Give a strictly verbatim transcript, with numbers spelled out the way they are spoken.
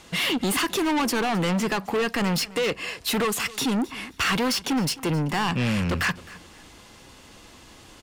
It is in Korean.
이 삭힌 홍어처럼 냄새가 고약한 음식들 주로 삭힌 발효시킨 음식들입니다. 음. 또 각